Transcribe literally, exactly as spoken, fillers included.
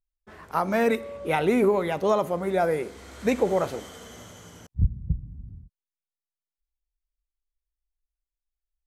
a Mary y al hijo y a toda la familia de Disco Corazón.